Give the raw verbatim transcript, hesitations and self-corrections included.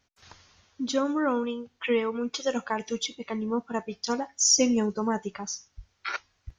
John Browning creó muchos de los cartuchos y mecanismos para pistolas semiautomáticas.